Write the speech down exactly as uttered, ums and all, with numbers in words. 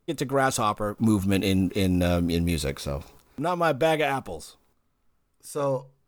into grasshopper movement in in um, in music. So not my bag of apples. So